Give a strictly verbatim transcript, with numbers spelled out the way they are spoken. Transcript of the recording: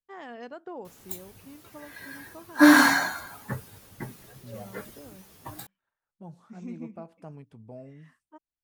É, era doce, eu que coloquei na torrada. Pelo É. amor de Deus. Bom, amigo, o papo tá muito bom.